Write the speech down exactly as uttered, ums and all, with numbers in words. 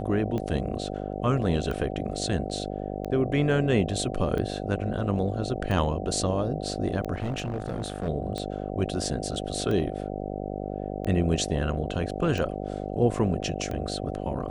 agreeable things only as affecting the sense, there would be no need to suppose that an animal has a power besides the apprehension of those forms which the senses perceive, and in which the animal takes pleasure, or from which it shrinks with horror.